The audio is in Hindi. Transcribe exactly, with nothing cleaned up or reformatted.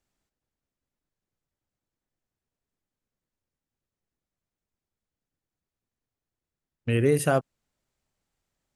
मेरे हिसाब